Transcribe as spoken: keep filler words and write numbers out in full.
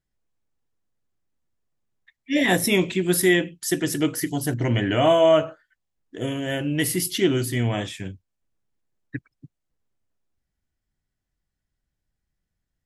É, assim, o que você, você percebeu que se concentrou melhor, é, nesse estilo, assim, eu acho.